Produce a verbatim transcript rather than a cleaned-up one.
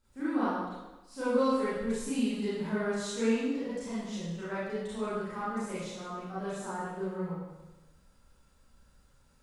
Throughout, Sir Wilfrid perceived in her a strained attention directed toward the conversation on the other side of the room.